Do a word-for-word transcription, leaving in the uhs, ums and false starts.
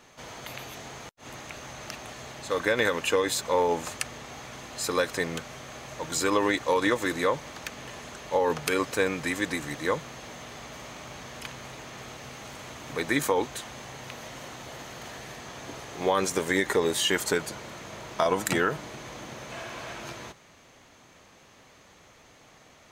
So again, you have a choice of selecting auxiliary audio video or built-in D V D video. By default, once the vehicle is shifted out of gear,